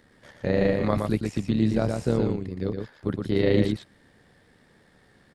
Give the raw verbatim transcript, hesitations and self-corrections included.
é, uma flexibilização, entendeu? Porque é isso